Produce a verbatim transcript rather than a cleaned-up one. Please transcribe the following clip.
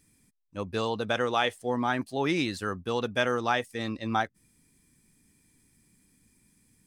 you know, build a better life for my employees or build a better life in, in my